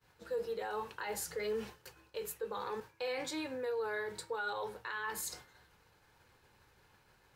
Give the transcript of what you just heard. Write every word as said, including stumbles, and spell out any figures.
cookie dough ice cream. It's the bomb. Angie Miller twelve asked,